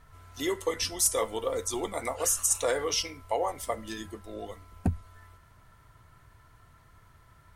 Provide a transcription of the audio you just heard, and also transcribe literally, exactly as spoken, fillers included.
Leopold Schuster wurde als Sohn einer oststeirischen Bauernfamilie geboren.